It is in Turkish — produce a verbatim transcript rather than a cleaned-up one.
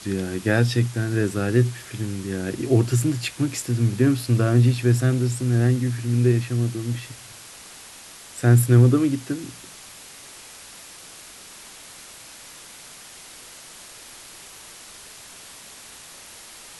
Ya gerçekten rezalet bir filmdi ya. Ortasında çıkmak istedim biliyor musun? Daha önce hiç Wes Anderson'ın herhangi bir filminde yaşamadığım bir şey. Sen sinemada mı gittin?